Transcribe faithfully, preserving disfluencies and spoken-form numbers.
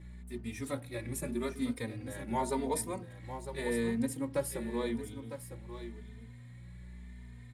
بيشوفك يعني مثلا دلوقتي كان معظمه اصلا آه، الناس اللي هو بتاع الساموراي وال-